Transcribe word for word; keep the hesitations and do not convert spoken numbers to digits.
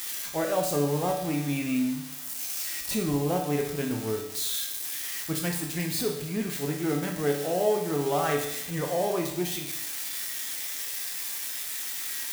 or else a lovely meaning too lovely to put into words, which makes the dream so beautiful that you remember it all your life and you're always wishing